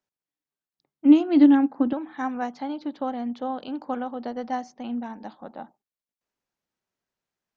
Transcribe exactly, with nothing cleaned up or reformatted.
نمیدونم کدوم هموطنی تو تورنتو این کلاهو داده دست این بنده خدا.